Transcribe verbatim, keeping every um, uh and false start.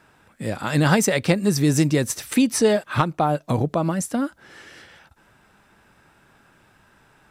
Ja, eine heiße Erkenntnis, wir sind jetzt Vize-Handball-Europameister.